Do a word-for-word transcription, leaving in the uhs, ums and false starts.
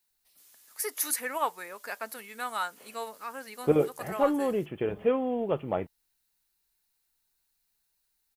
혹시 주 재료가 뭐예요? 그 약간 좀 유명한 이거 아 그래서 이거는 그 무조건 들어가지. 해산물이 주재료 새우가 좀 많이